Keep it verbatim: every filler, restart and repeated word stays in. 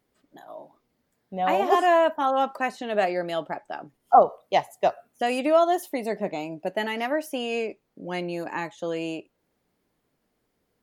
No. No. I had a follow-up question about your meal prep, though. Oh, yes, go. So you do all this freezer cooking, but then I never see when you actually